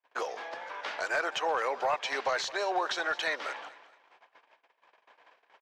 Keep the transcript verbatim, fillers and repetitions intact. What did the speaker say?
An editorial brought to you by Snailworks Entertainment.